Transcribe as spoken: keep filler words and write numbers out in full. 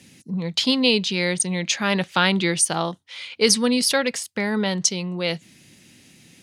in your teenage years and you're trying to find yourself is when you start experimenting with